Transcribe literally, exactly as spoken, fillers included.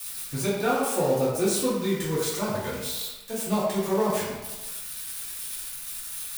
Is it doubtful that this would lead to extravagance, if not to corruption?